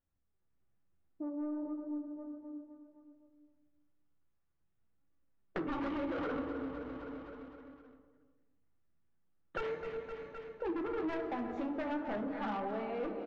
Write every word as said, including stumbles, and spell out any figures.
我觉得你们感情都很好诶。